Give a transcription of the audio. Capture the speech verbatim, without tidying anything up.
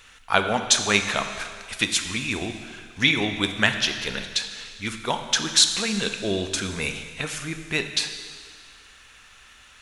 I want to wake up. If it's real, real with magic in it, you've got to explain it all to me, every bit.